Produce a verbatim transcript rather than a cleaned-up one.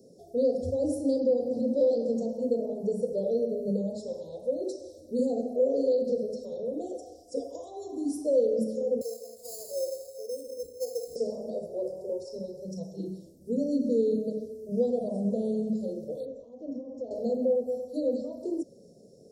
We have twice the number of people in Kentucky that are on disability than the national average. We have an early age of retirement. So all of these things kind of storm of workforce here in Kentucky really being one of our main pain points. I can talk to a member here in Hopkins